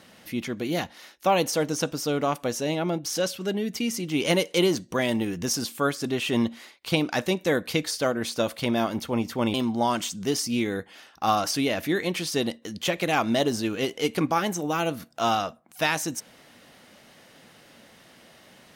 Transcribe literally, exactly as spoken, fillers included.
future. But yeah, thought I'd start this episode off by saying I'm obsessed with a new T C G, and it, it is brand new. This is first edition. Came, I think their Kickstarter stuff came out in twenty twenty. Game launched this year. Uh, so yeah, if you're interested, check it out. MetaZoo. It, it combines a lot of uh, facets